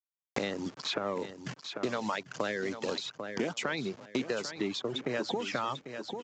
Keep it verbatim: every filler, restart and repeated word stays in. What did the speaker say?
And so, you know, Mike Clary does yeah. training. He does diesels. He has a shop.